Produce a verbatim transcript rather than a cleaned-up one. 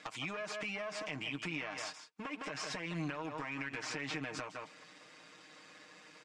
of U S P S and U P S. Make the same no-brainer decision as a